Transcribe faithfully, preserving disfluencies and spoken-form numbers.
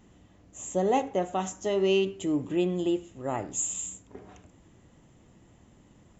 select the fastest way to Greenleaf Rise